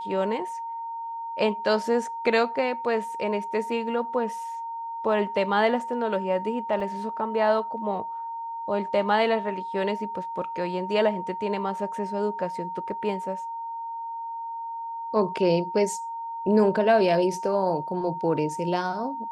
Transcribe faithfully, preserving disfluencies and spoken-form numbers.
religiones. Entonces creo que pues en este siglo pues por el tema de las tecnologías digitales eso ha cambiado como o el tema de las religiones y pues porque hoy en día la gente tiene más acceso a educación. ¿Tú qué piensas? Ok, pues nunca lo había visto como por ese lado.